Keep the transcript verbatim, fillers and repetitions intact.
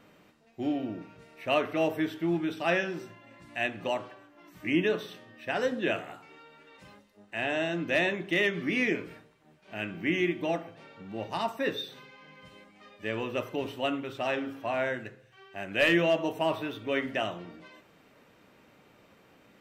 who charged off his two missiles and got Venus Challenger. And then came Veer, and Veer got Muhafiz. There was, of course, one missile fired, and there you are, Muhafiz going down.